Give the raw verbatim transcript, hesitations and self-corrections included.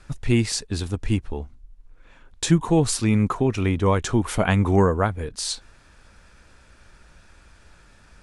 of peace is of the people. Too coarsely and cordially do I talk for Angora rabbits.